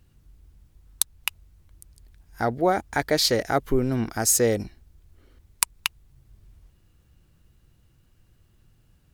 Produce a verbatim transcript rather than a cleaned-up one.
Aboa akahyɛ apron no mu asɛe no.